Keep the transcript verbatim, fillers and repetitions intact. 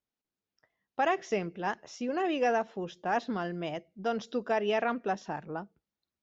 Per exemple, si una biga de fusta es malmet, doncs tocaria reemplaçar-la.